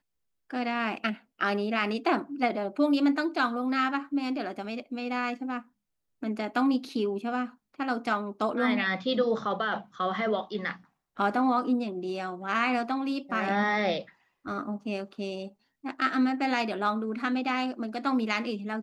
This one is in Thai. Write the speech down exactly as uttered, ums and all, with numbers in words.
ก็ได้อะเอาอันนี้ร้านนี้แต่แต่เดี๋ยวพวกนี้มันต้องจองล่วงหน้าเปล่าไม่งั้นเดี๋ยวเราจะไม่ไม่ได้ใช่เปล่ามันจะต้องมีคิวใช่เปล่าถ้าเราจองโต๊ะล่ไม่วงหน้านะที่ดูเขาแบบเขาให้ walk in อ่ะอ๋อต้อง walk in อย่างเดียวว้ายเราต้องรีบใชไปเหรอ่อ๋อโอเคโอเคอ่ะอ่ะไม่เป็นไรเดี๋ยวลองดูถ้าไม่ได้มันก็ต้องมีร้านอื่นให้เรา